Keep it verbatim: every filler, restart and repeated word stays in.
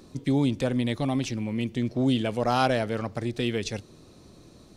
In più in termini economici, in un momento in cui lavorare e avere una partita I V A è certamente